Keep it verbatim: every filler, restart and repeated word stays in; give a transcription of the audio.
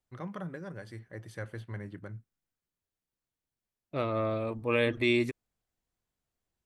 Kamu pernah dengar nggak sih I T Service Management? Eh, boleh di